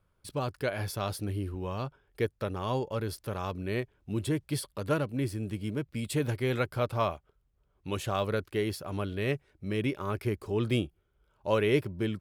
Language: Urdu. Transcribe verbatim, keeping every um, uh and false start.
اس بات کا احساس نہیں ہوا کہ تناؤ اور اضطراب نے مجھے کس قدر اپنی زندگی میں پیچھے دھکیل رکھا تھا۔ مشاورت کے اس عمل نے میری آنکھیں کھول دیں اور ایک بالکل